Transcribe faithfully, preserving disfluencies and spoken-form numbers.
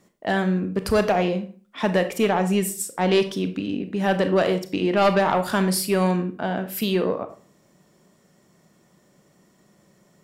بتودعي حدا كتير عزيز عليكي بهذا الوقت برابع أو خامس يوم فيه